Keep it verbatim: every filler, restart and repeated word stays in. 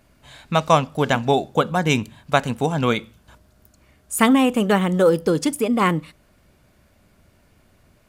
mà còn của Đảng bộ quận Ba Đình và thành phố Hà Nội. Sáng nay, Thành đoàn Hà Nội tổ chức diễn đàn